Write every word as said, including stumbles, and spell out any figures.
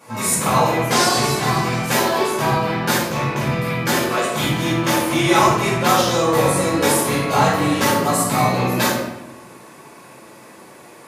Растительные фиалки, даже розы на свидании на скалах.